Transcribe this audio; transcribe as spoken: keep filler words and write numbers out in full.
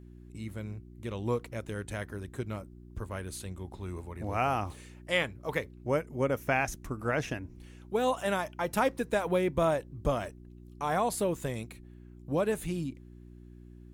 even get a look at their attacker. They could not provide a single clue of what he wow. looked like. And, okay. What what a fast progression. Well, and I, I typed it that way, but but I also think, what if he